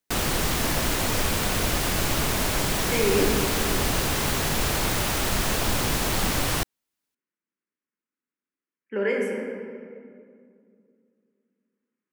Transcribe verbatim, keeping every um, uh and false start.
Sí. Florencia.